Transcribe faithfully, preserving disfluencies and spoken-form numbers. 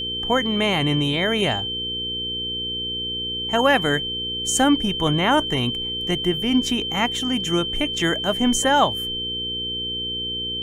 important man in the area. However, some people now think that Da Vinci actually drew a picture of himself.